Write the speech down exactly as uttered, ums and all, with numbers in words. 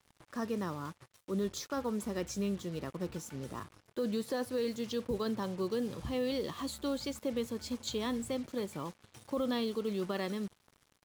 하게 나와 오늘 추가 검사가 진행 중이라고 밝혔습니다. 또 뉴사우스웨일즈주 보건당국은 화요일 하수도 시스템에서 채취한 샘플에서 코로나십구를 유발하는